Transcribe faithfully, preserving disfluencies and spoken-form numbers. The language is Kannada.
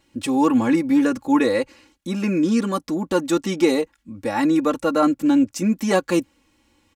ಜೋರ್ ಮಳಿ ಬೀಳದ್ ಕೂಡೆ ಇಲ್ಲಿನ್ ನೀರ್ ಮತ್ ಊಟದ್ ಜೊತಿಗೆ ಬ್ಯಾನಿ ಬರ್ತದ ಅಂತ್ ನಂಗ್ ಚಿಂತಿ ಆಕ್ಕೈತಿ.